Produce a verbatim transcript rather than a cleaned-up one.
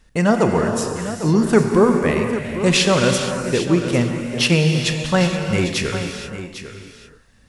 In other words, Luther Burbank has shown us that we can change plant nature.